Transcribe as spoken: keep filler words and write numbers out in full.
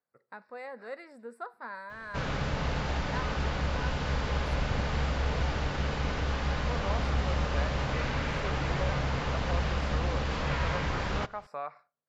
Apoiadores do sofá. O nosso podcast seria a pessoa, a pessoa caçar.